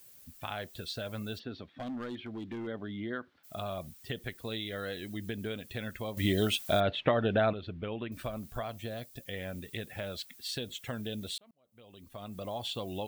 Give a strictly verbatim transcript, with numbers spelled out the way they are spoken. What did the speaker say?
five to seven. This is a fundraiser we do every year. Uh, typically, or we've been doing it ten or twelve years. Uh, it started out as a building fund project, and it has since turned into somewhat building fund, but also local